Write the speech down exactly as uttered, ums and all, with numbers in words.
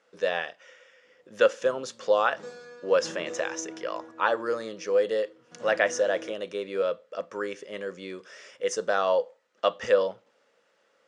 that the film's plot was fantastic, y'all. I really enjoyed it. Like I said, I kind of gave you a, a brief interview. It's about a pill